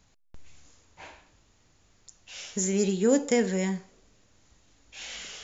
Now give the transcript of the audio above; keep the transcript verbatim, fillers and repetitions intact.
зверье тв